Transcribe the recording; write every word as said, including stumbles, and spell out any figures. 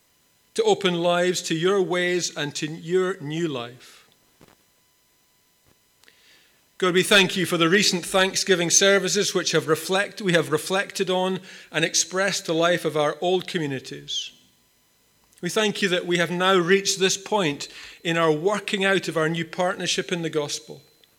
to open lives to your ways and to your new life. God, we thank you for the recent Thanksgiving services which have reflect, we have reflected on and expressed the life of our old communities. We thank you that we have now reached this point in our working out of our new partnership in the gospel.